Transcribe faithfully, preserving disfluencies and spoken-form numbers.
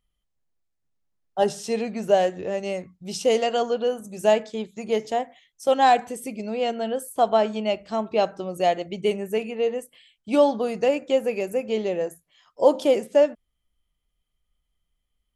Aşırı güzel. Hani bir şeyler alırız, güzel, keyifli geçer. Sonra ertesi gün uyanırız. Sabah yine kamp yaptığımız yerde bir denize gireriz. Yol boyu da geze geze geliriz. Okeyse